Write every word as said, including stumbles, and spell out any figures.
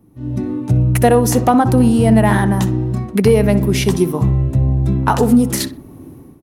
kterou si pamatují jen rána, kdy je venku šedivo a uvnitř